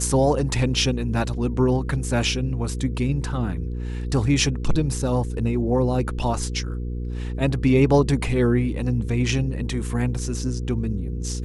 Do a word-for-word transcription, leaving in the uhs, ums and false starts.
sole intention in that liberal concession was to gain time till he should put himself in a warlike posture, and be able to carry an invasion into Francis's dominions.